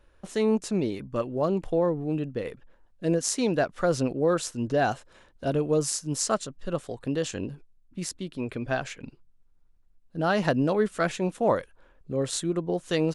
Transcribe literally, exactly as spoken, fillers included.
Nothing to me but one poor wounded babe, and it seemed at present worse than death, that it was in such a pitiful condition, bespeaking compassion. And I had no refreshing for it, nor suitable things